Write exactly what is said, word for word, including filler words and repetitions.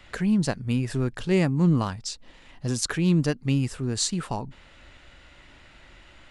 screams at me through a clear moonlight, as it screamed at me through the sea fog.